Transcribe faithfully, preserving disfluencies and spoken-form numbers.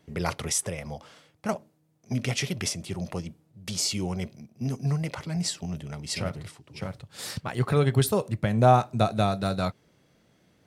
l'altro estremo, però mi piacerebbe sentire un po' di visione. No, non ne parla nessuno di una visione certo, per il futuro. Certo, ma io credo che questo dipenda da, da, da, da